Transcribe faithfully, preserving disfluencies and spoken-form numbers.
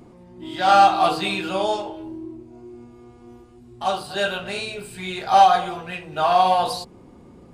या अजीजो अज़्ज़िरनी फी आयुनिन नास,